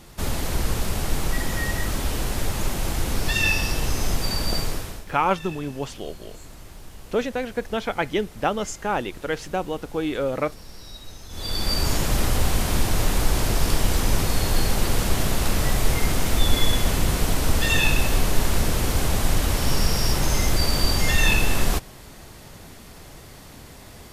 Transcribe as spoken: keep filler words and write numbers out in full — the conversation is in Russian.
Каждому его слову. Точно так же, как наша агент Дана Скали, которая всегда была такой... Э, рад...